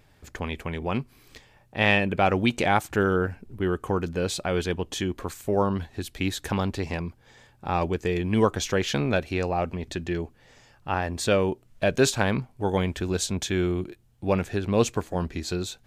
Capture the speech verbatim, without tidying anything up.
of twenty twenty-one. And about a week after we recorded this, I was able to perform his piece, Come Unto Him, uh, with a new orchestration that he allowed me to do. Uh, and so at this time, we're going to listen to one of his most performed pieces,